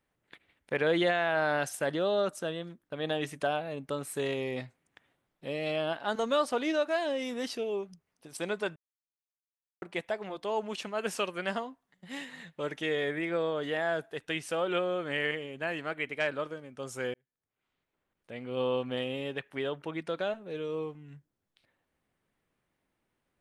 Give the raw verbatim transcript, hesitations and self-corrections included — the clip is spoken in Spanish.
Pero ella salió también, también a visitar, entonces eh, ando medio solido acá y de hecho se nota porque está como todo mucho más desordenado. Porque digo, ya estoy solo, me- nadie me va a criticar el orden, entonces tengo, me he descuidado un poquito acá, pero mm,